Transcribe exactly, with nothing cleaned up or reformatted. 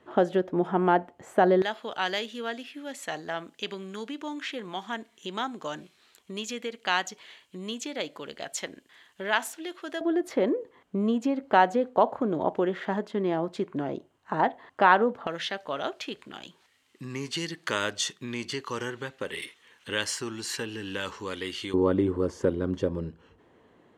হজরত মুহাম্মদ সাল্লাল্লাহু আলাইহি আলিহি ওয়াসাল্লাম এবং নবী বংশের মহান ইমামগণ নিজেদের কাজ নিজেরাই করে গেছেন। রাসূলে খোদা বলেছেন, নিজের কাজে কখনো অপরের সাহায্য নেওয়া উচিত নয়, আর কারো ভরসা করাও ঠিক নয়। নিজের কাজ নিজে করার ব্যাপারে রাসূল সাল্লাল্লাহু আলাইহি ওয়াসাল্লাম যেমন